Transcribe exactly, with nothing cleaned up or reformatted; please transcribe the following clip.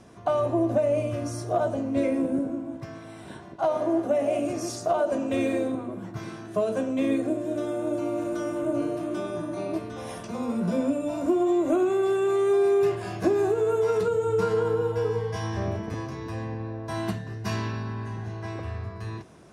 Always for the new, always for the new, for the new.